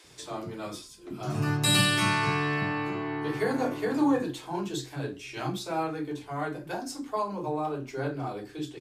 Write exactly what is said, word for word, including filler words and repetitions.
So, you know, um, but hear the, hear the way the tone just kind of jumps out of the guitar. That, that's the problem with a lot of dreadnought acoustic.